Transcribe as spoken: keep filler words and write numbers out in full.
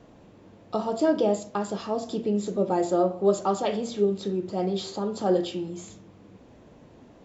a hotel guest asked a housekeeping supervisor who was outside his room to replenish some toiletries